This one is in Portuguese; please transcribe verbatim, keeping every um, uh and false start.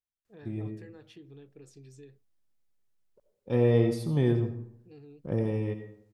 É, E alternativo, né, por assim dizer. é isso mesmo. Uhum.